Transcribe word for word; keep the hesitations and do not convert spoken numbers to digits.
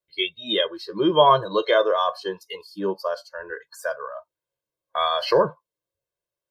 K D, yeah, we should move on and look at other options in Hield slash Turner, et cetera. Uh, sure.